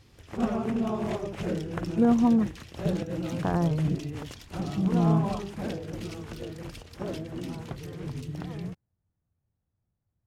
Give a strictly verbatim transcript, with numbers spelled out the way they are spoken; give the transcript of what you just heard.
เรื่องห้องใช่